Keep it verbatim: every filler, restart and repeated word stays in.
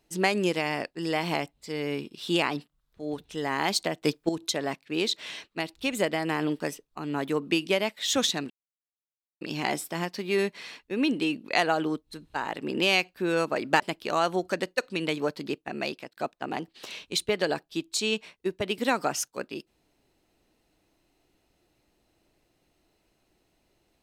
Ez mennyire lehet hiánypótlás, tehát egy pótcselekvés, mert képzeld el, nálunk az, a nagyobbik gyerek sosem mihez. Tehát, hogy ő, ő mindig elaludt bármi nélkül, vagy bár neki alvóka, de tök mindegy volt, hogy éppen melyiket kapta meg. És például a kicsi, ő pedig ragaszkodik.